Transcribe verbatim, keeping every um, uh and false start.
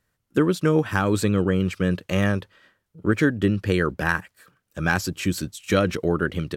There was no housing arrangement, and Richard didn't pay her back. A Massachusetts judge ordered him to